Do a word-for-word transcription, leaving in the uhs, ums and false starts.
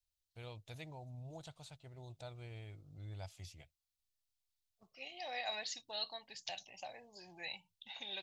pero te tengo muchas cosas que preguntar de, de la física. Ok, a ver, a ver si puedo contestarte, ¿sabes? Desde lo